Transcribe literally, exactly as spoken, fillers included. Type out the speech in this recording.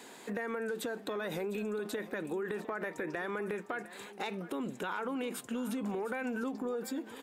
Diamond রয়েছে, আর তলায় hanging রয়েছে একটা গোল্ডের পার্ট, একটা ডায়মন্ডের পার্ট। একদম দারুণ এক্সক্লুসিভ মডার্ন লুক রয়েছে।